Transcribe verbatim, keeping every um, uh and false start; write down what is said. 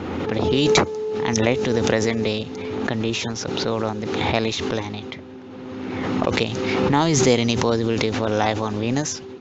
preheat and led to the present day conditions observed on the hellish planet. Okay, now is there any possibility for life on Venus?